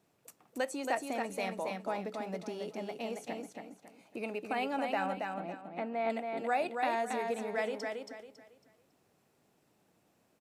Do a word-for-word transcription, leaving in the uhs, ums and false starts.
Let's use Let's that use same, that example, same example, going between, going between the D and the, and the A string. string. You're going to be playing, be playing on the balance point, and then, and then right, right as you're getting ready to, ready to